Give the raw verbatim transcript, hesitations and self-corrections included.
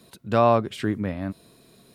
Dog Street Band.